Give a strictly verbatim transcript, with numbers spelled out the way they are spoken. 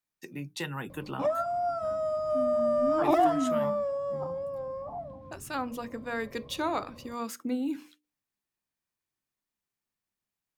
generate good luck. With feng shui. That sounds like a very good chart, if you ask me.